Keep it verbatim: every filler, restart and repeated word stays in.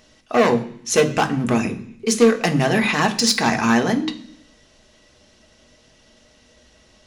"Oh," said Button-Bright, "is there another half to Sky Island?"